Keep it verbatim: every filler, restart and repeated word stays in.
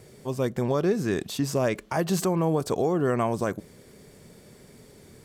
I was like, then what is it? She's like, I just don't know what to order. And I was like,